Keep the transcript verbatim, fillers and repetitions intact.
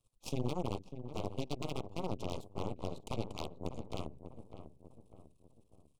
She noted that he did not apologize for it as Kennicott would have done.